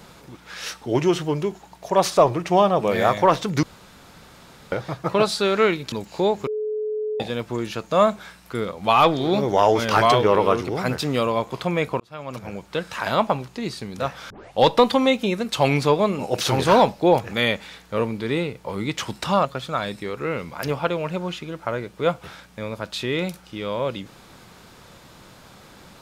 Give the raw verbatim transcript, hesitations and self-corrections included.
오지 오스본도 코러스 사운드를 좋아하나 봐요. 네. 야, 코러스 좀 늦. 코러스를 이렇게 놓고 그 예전에 보여주셨던 그 와우, 와우 네, 반쯤 열어가지고 반쯤 열어갖고 톤메이커로 사용하는 방법들 다양한 방법들이 있습니다. 네. 어떤 톤메이킹이든 정석은 없습니다. 정석은 없고, 네, 네 여러분들이 어, 이게 좋다 하시는 아이디어를 많이 활용을 해보시길 바라겠고요. 네, 오늘 같이 기어 리뷰.